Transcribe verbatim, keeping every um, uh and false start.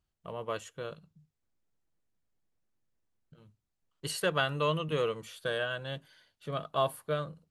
Ama başka işte ben de onu diyorum işte yani şimdi Afgan